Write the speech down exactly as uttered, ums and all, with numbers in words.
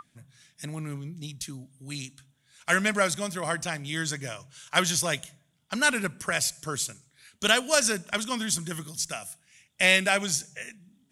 and when we need to weep. I remember I was going through a hard time years ago. I was just like, I'm not a depressed person, but I was a, I was going through some difficult stuff. And I was